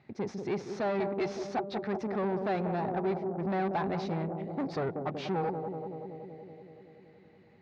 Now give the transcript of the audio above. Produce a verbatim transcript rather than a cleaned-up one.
It's, it's so it's such a critical thing that we've we've nailed that this year. So I'm sure